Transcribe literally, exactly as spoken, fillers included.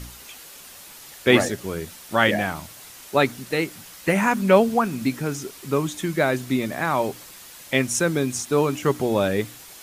basically, right, right yeah. now. Like, they they have no one because those two guys being out and Simmons still in triple A.